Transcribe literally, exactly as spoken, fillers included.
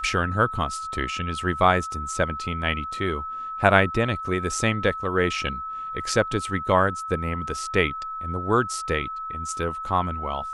Hampshire in her constitution, as revised in seventeen ninety-two, had identically the same declaration, except as regards the name of the state and the word state instead of commonwealth.